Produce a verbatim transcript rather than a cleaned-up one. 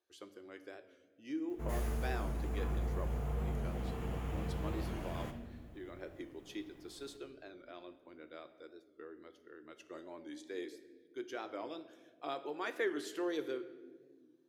or something like that, you are bound to get in trouble, because once money's involved, you're going to have people cheat at the system, and Ellen pointed out that is very much, very much going on these days. Good job, Ellen. Uh, well, my favorite story of the